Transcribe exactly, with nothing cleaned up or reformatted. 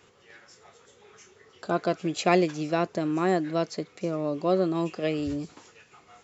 как отмечали девятое мая двадцать первого года на украине